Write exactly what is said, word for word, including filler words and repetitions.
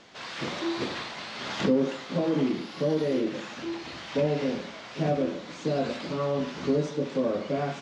Coach Cody, Cody, Bowman, Kevin, Seth, Tom, Christopher, Fast.